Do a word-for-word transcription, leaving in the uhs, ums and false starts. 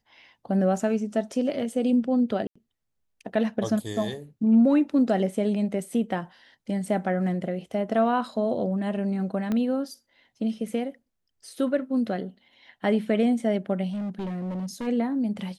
Cuando vas a visitar Chile es ser impuntual. Acá las Ok, personas son muy puntuales. Si alguien te cita, bien sea para una entrevista de trabajo o una reunión con amigos, tienes que ser súper puntual. A diferencia de, por ejemplo, en Venezuela, mientras